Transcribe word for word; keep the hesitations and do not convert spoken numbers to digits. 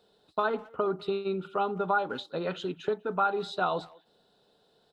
spike protein from the virus. They actually trick the body's cells